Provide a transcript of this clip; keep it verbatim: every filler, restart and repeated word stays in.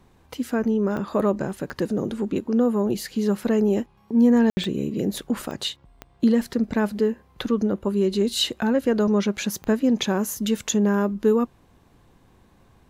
Tiffany ma chorobę afektywną dwubiegunową i schizofrenię, nie należy jej więc ufać. Ile w tym prawdy, trudno powiedzieć, ale wiadomo, że przez pewien czas dziewczyna była